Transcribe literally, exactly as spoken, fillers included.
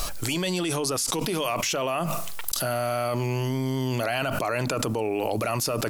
Vymenili ho za Scottyho Upshala, Um, Ryana Parenta, to bol obranca, tak